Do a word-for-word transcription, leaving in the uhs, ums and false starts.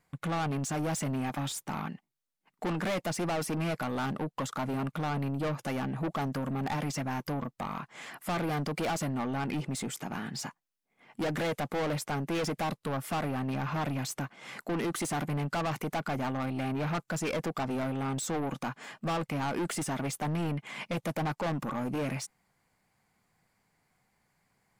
klaaninsa jäseniä vastaan. Kun Greta sivalsi miekallaan Ukkoskavion klaanin johtajan Hukanturman ärisevää turpaa, Farian tuki asennollaan ihmisystäväänsä. Ja Greta puolestaan tiesi tarttua Fariania harjasta, kun yksisarvinen kavahti takajaloilleen ja hakkasi etukavioillaan suurta, valkeaa yksisarvista niin, että tämä kompuroi vierestä.